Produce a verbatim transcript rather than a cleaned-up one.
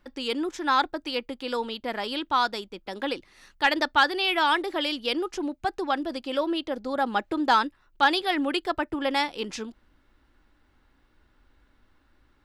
எண்ணூற்று நாற்பத்தி எட்டு கிலோமீட்டர் ரயில் பாதை திட்டங்களில் கடந்த பதினேழு ஆண்டுகளில் எண்ணூற்று முப்பத்து ஒன்பது கிலோமீட்டர் தூரம் மட்டும்தான் பணிகள் முடிக்கப்பட்டுள்ளன என்றும்